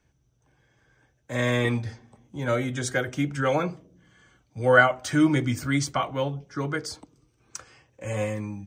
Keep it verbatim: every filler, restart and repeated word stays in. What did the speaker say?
And, you know, you just got to keep drilling. Wore out two, maybe three spot weld drill bits. And